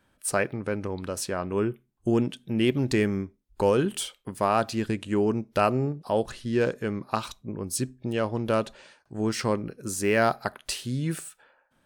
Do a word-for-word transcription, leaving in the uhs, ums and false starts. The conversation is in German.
Zeitenwende um das Jahr Null. Und neben dem Gold war die Region dann auch hier im achten und siebten Jahrhundert wohl schon sehr aktiv